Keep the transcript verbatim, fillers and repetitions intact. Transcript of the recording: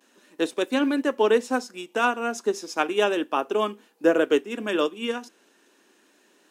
especialmente por esas guitarras que se salía del patrón de repetir melodías